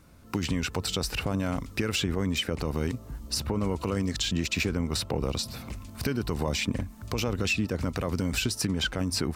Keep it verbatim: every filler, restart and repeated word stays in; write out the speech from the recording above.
Później już podczas trwania pierwszej wojny światowej spłonęło kolejnych trzydzieści siedem gospodarstw. Wtedy to właśnie pożar gasili tak naprawdę wszyscy mieszkańcy